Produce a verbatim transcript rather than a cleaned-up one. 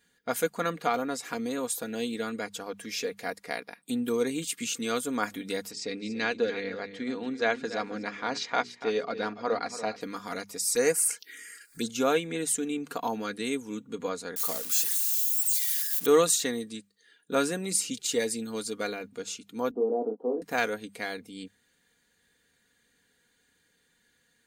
و فکر کنم تا الان از همه استان‌های ایران بچه‌ها توی شرکت کردن. این دوره هیچ پیش نیاز و محدودیت سنی نداره و توی اون ظرف زمان هشت هفته آدم‌ها رو از سطح مهارت صفر به جایی میرسونیم که آماده ورود به بازار کار میشن. درست شنیدید. لازم نیست هیچی از این حوزه بلد باشید. ما دوره رو طوری طراحی کردیم